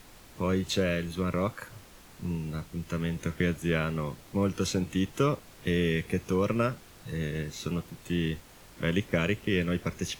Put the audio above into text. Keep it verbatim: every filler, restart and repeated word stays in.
Poi c'è il Swan Rock, un appuntamento qui a Ziano molto sentito e che torna, e sono tutti belli carichi e noi partecipiamo